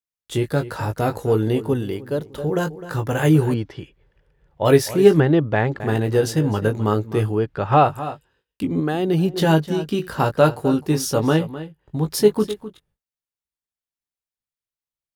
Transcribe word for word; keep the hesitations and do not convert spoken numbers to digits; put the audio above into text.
बच्चे का खाता खोलने को लेकर थोड़ा घबराई हुई थी और इसलिए मैंने बैंक मैनेजर से मदद मांगते हुए कहा कि मैं नहीं चाहती कि खाता खोलते समय मुझसे कुछ